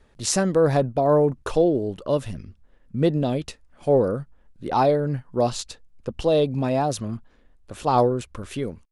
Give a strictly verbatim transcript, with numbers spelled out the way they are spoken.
December had borrowed cold of him. Midnight, horror, the iron rust, the plague miasma, the flowers' perfume.